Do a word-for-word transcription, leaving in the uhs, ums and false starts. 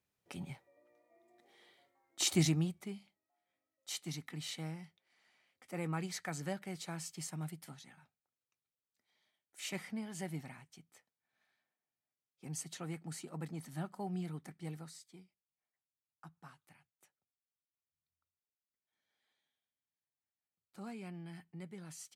kyně. Čtyři mýty, čtyři klišé, které malířka z velké části sama vytvořila. Všechny lze vyvrátit. Jen se člověk musí obrnit velkou mírou trpělivosti a pátrat. To jen nebyla